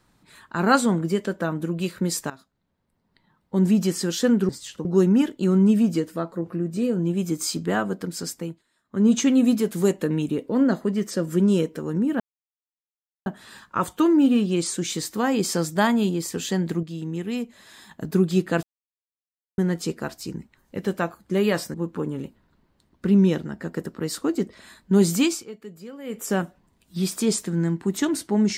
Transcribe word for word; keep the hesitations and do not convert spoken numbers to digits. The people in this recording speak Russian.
А разум где-то там, в других местах. Он видит совершенно другой мир, и он не видит вокруг людей, он не видит себя в этом состоянии. Он ничего не видит в этом мире. Он находится вне этого мира. А в том мире есть существа, есть создания, есть совершенно другие миры, другие картины, именно те картины. Это так, для ясности, вы поняли примерно, как это происходит. Но здесь это делается естественным путем с помощью